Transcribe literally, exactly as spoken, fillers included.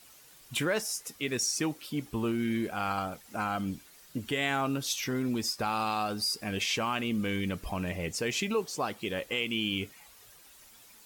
dressed in a silky blue uh, um, gown strewn with stars and a shiny moon upon her head. So she looks like, you know, any